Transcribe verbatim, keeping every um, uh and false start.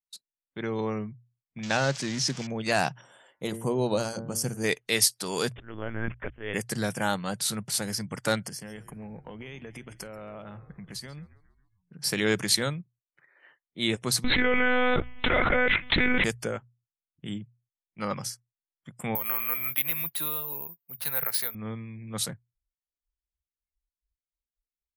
pero nada te dice como ya, el juego va, va a ser de esto, esto es lo que van a tener que hacer, esta es la trama, estos son los personajes importantes, sino que es como, ok, la tipa está en prisión, salió de prisión, y después se pusieron a trabajar, ya está, y nada más. Es como, no, no, no tiene mucho mucha narración, no, no sé.